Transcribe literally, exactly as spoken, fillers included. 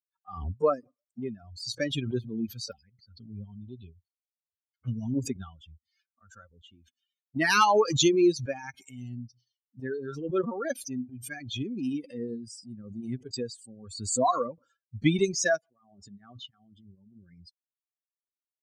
Um, but, you know, suspension of disbelief aside, because that's what we all need to do, along with acknowledging our tribal chief. Now Jimmy is back, and there, there's a little bit of a rift. In, in fact, Jimmy is, you know, the impetus for Cesaro beating Seth Rollins and now challenging Roman Reigns